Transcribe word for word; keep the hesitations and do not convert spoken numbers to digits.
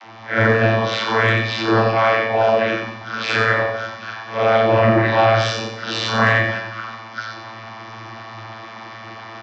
It wants raise your high volume material, but I want to relax the string.